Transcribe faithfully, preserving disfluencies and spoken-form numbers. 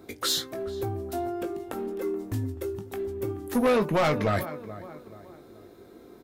The World Wildlife